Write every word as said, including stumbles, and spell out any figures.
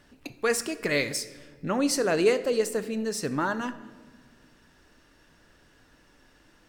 Pues, ¿qué crees? No hice la dieta y este fin de semana